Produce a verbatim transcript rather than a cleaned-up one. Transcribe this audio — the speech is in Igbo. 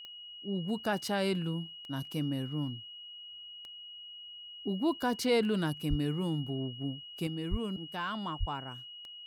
Ugwu kacha elu na Cameroon. Ugwu kacha elu na Cameroon bụ ugwu Cameroon nke a makwara